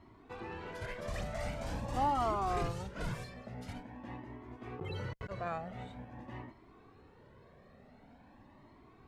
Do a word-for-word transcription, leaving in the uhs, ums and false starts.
Oh. Oh gosh.